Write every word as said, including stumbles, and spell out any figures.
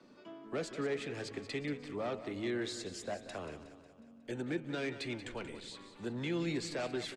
Restoration has continued throughout the years since that time. In the mid nineteen twenties, the newly established